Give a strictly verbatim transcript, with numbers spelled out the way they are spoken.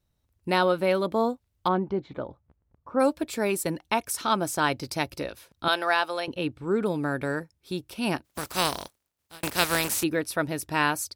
Now available on digital. Crowe portrays an ex-homicide detective, unraveling a brutal murder he can't recall. Uncovering secrets from his past,